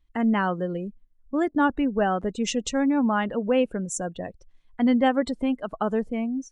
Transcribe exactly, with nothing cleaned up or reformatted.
And now, Lily, will it not be well that you should turn your mind away from the subject, and endeavour to think of other things?